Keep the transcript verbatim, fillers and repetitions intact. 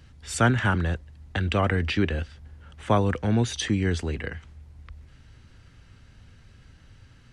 Son Hamnet and daughter Judith followed almost two years later.